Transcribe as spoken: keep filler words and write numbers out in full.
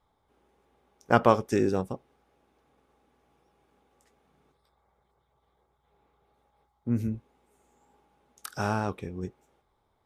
À part tes enfants. Mhm. Ah, ok, oui.